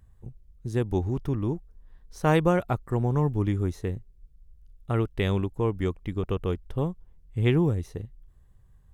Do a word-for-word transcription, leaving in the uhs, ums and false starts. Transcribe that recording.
যে বহুতো লোক চাইবাৰ আক্ৰমণৰ বলি হৈছে আৰু তেওঁলোকৰ ব্যক্তিগত তথ্য হেৰুৱাইছে।